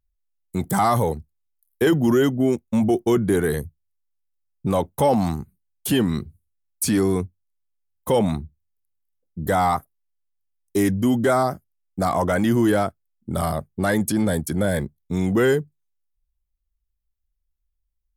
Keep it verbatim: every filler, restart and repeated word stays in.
nke ahụ. Egwuregwu mbụ o dere nọ Kom Kim Til Kom ga-eduga na ọganihu ya na nineteen ninety-nine mgbe